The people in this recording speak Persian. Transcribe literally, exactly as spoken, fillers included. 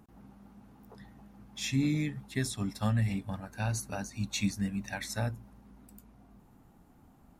شیر که سلطان حیوانات است و از هیچ چیز نمیترسد